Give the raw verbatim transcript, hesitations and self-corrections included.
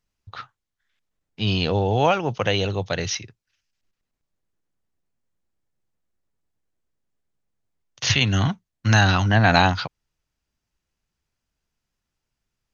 Y, o, o algo por ahí, algo parecido. Sí, ¿no? Una, una naranja.